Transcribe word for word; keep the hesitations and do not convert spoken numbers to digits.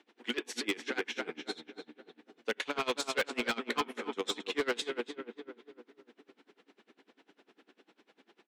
glitzy attractions, the clouds threatening our comfort or security.